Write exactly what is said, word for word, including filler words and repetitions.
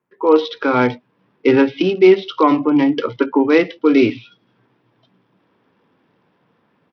Coast Guard is a sea-based component of the Kuwait Police.